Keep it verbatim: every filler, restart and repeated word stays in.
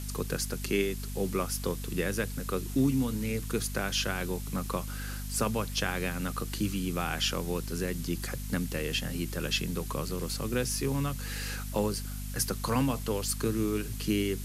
ezt a két oblasztot, ugye ezeknek az úgymond népköztárságoknak a szabadságának a kivívása volt az egyik, hát nem teljesen hiteles indoka az orosz agressziónak, ahhoz ezt a Kramatorszk körül ki